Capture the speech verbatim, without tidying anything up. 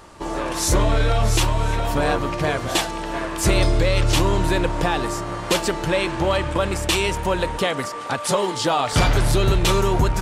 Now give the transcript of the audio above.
Forever Paris. Ten bedrooms in the palace. But your playboy bunny's ears full of carrots. I told y'all, shop a Zulu noodle with the